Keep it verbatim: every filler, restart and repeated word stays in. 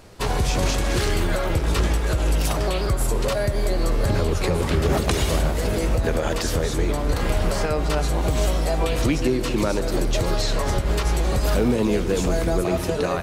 And I will Calibre without you if I have to. Never had to fight me. If we gave humanity a choice, how many of them would be willing to die?